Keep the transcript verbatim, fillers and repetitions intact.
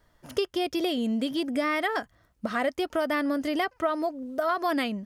अर्की केटीले हिन्दी गीत गाएर भारतीय प्रधानमन्त्रीलाई प्रमुग्ध बनाइन्।